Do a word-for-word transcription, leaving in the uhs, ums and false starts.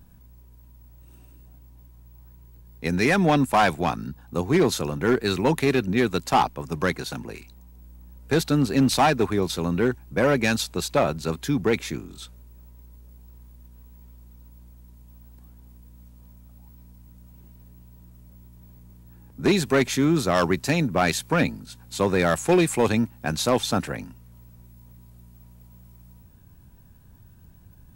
In the M one fifty-one, the wheel cylinder is located near the top of the brake assembly. Pistons inside the wheel cylinder bear against the studs of two brake shoes. These brake shoes are retained by springs, so they are fully floating and self-centering.